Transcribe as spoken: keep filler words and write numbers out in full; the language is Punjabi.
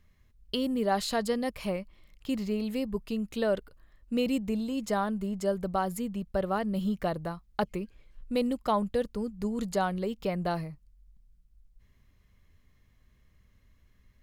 ਇਹ ਨਿਰਾਸ਼ਾਜਨਕ ਹੈ ਕੀ ਰੇਲਵੇ ਬੁਕਿੰਗ ਕਲਰਕ ਮੇਰੀ ਦਿੱਲੀ ਜਾਣ ਦੀ ਜਲਦਬਾਜ਼ੀ ਦੀ ਪਰਵਾਹ ਨਹੀਂ ਕਰਦਾ ਅਤੇ ਮੈਨੂੰ ਕਾਊਂਟਰ ਤੋਂ ਦੂਰ ਜਾਣ ਲਈ ਕਹਿੰਦਾ ਹੈ।